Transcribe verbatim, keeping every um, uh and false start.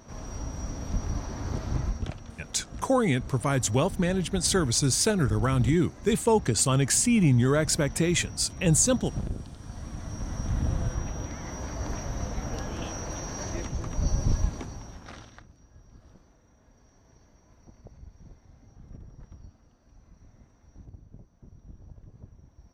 Corient provides wealth management services centered around you. They focus on exceeding your expectations and simple.